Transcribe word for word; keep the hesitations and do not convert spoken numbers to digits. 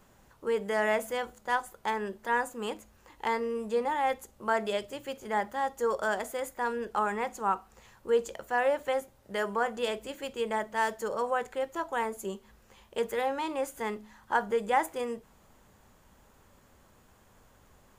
with the receive text and transmit and generate body activity data to a system or network, which verifies the body activity data to avoid cryptocurrency. It's reminiscent of the just-in